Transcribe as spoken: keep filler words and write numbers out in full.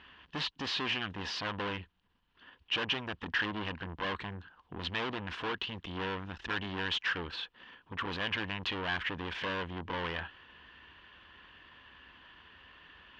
This decision of the Assembly, judging that the treaty had been broken, was made in the fourteenth year of the Thirty Years' Truce, which was entered into after the affair of Euboea.